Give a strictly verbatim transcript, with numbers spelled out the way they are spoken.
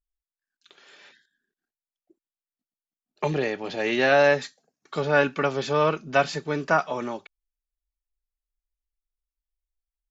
Hombre, pues ahí ya es cosa del profesor darse cuenta o no.